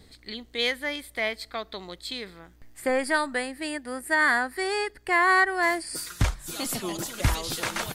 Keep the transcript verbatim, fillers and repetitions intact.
Limpeza e estética automotiva? Sejam bem-vindos a V I P Car Wash.